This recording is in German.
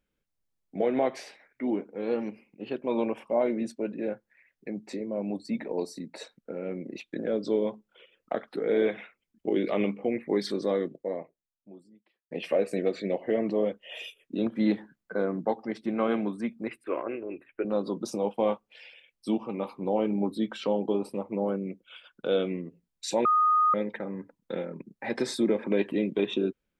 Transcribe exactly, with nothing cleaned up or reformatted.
Moin Max, du, ähm, ich hätte mal so eine Frage, wie es bei dir im Thema Musik aussieht. Ähm, ich bin ja so aktuell wo ich, an einem Punkt, wo ich so sage, boah, Musik, ich weiß nicht, was ich noch hören soll. Irgendwie ähm, bockt mich die neue Musik nicht so an und ich bin da so ein bisschen auf der Suche nach neuen Musikgenres, nach neuen ähm, Songs, die ich hören kann. Ähm, hättest du da vielleicht irgendwelche